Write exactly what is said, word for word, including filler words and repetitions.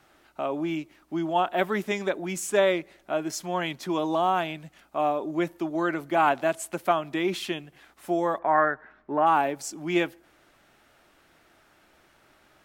Uh, we we want everything that we say uh, this morning to align uh, with the Word of God. That's the foundation for our lives. We have